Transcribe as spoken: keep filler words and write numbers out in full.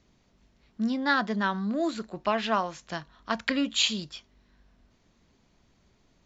Не надо нам музыку, пожалуйста, отключить.